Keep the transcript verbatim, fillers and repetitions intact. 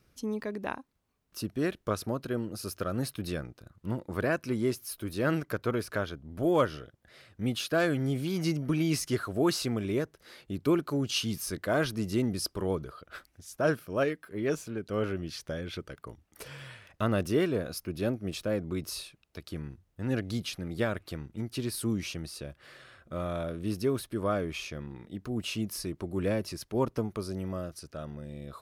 никогда. Теперь посмотрим со стороны студента. Ну, вряд ли есть студент, который скажет: «Боже, мечтаю не видеть близких восемь лет и только учиться каждый день без продыха». Ставь лайк, если тоже мечтаешь о таком. А на деле студент мечтает быть таким энергичным, ярким, интересующимся, э, везде успевающим, и поучиться, и погулять, и спортом позаниматься, там, и